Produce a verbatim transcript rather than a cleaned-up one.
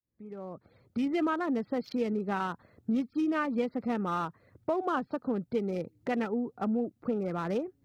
ပြီးတော့ဒီဇင်ဘာလ၂၈ရက်နေ့ကမြစ်ကြီးနားရဲစခန်းမှာပုံမှန်၁၇နဲ့ကနဦးအမှုဖွင့်ခဲ့ပါတယ်